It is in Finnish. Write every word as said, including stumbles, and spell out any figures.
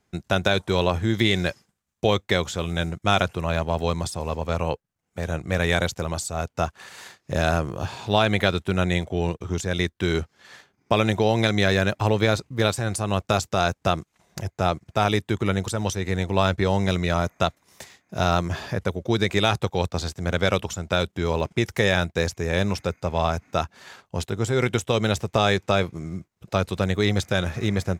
tämän täytyy olla hyvin poikkeuksellinen määrättyn ajan vaan voimassa oleva vero meidän, meidän järjestelmässä, että laajemmin käytettynä niin kuin, kyllä siihen liittyy paljon niin kuin ongelmia ja haluan vielä, vielä sen sanoa tästä, että, että tähän liittyy kyllä niin kuin semmoisiakin niin kuin laajempia ongelmia, että Ähm, että kun kuitenkin lähtökohtaisesti meidän verotuksen täytyy olla pitkäjänteistä ja ennustettavaa, että ostaako se yritystoiminnasta tai, tai, tai tuota, niin kuin ihmisten, ihmisten